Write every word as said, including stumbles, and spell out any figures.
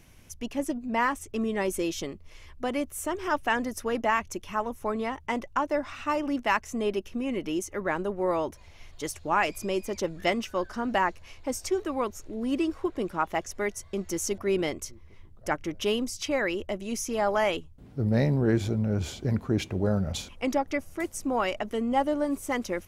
It's because of mass immunization, but it's somehow found its way back to California and other highly vaccinated communities around the world. Just why it's made such a vengeful comeback has two of the world's leading whooping cough experts in disagreement. Doctor James Cherry of U C L A. The main reason is increased awareness. And Doctor Frits Moy of the Netherlands Center